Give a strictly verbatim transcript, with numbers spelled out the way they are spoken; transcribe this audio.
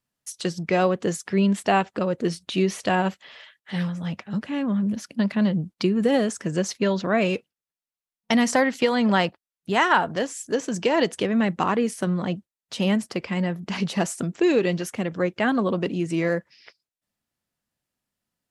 just go with this green stuff, go with this juice stuff. And I was like, okay, well, I'm just going to kind of do this because this feels right. And I started feeling like, yeah, this, this is good. It's giving my body some like chance to kind of digest some food and just kind of break down a little bit easier.